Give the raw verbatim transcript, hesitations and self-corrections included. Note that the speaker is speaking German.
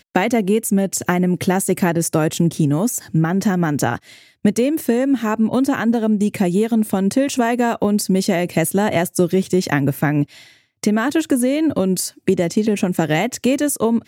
Weiter geht's mit einem Klassiker des deutschen Kinos, Manta Manta. Mit dem Film haben unter anderem die Karrieren von Til Schweiger und Michael Kessler erst so richtig angefangen. Thematisch gesehen und wie der Titel schon verrät, geht es um